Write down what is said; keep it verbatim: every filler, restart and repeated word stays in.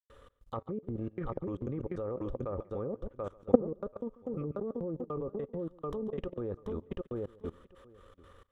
আমি দিল্লীৰ সৰোজনী বজাৰত থকাৰ সময়ত নোপোৱা হৈ যোৱাৰ বাবে আতংকিত হৈ আছিলোঁ।